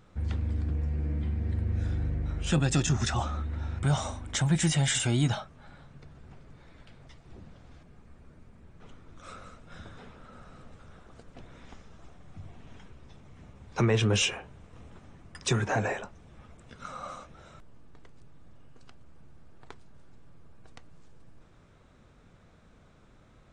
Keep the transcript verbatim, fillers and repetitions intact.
要不要叫救护车？不要，程飞之前是学医的。他没什么事，就是太累了。